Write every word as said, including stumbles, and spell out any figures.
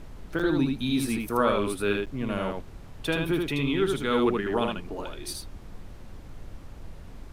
fairly easy throws that, you know, ten, fifteen years ago would be running plays.